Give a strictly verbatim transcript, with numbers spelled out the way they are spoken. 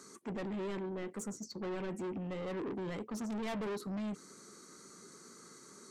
كده اللي هي القصص الصغيرة دي، القصص اللي هي بالرسومات.